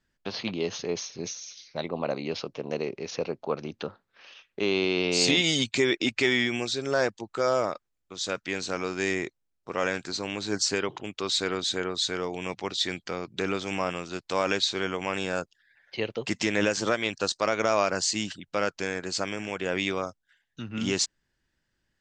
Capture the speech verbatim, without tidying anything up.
Pero sí, es, es, es algo maravilloso tener e- ese recuerdito. Eh, Sí, y que, y que vivimos en la época, o sea, piénsalo de, probablemente somos el cero punto cero cero cero uno por ciento de los humanos, de toda la historia de la humanidad, ¿Cierto? que tiene las herramientas para grabar así y para tener esa memoria viva. Y Ujú.